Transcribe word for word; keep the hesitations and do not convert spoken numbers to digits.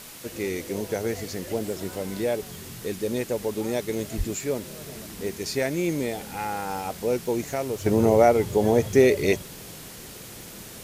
Que, que muchas veces se encuentra sin familiar, el tener esta oportunidad que una institución este, se anime a poder cobijarlos en un hogar como este, este